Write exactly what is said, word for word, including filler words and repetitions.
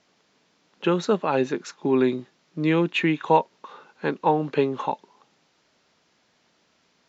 Joseph Isaac Schooling Neo Chwee Kok and Ong Peng Hock